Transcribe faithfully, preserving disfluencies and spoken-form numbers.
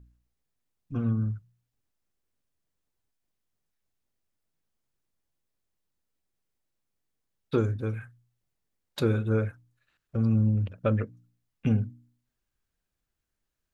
嗯对对对对，嗯，反正嗯。